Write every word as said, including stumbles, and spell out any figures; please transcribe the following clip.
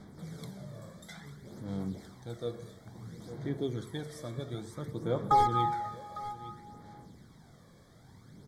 Tātad divtūkstoš piecpadsmitā. gadā divdesmit astotajā oktobrī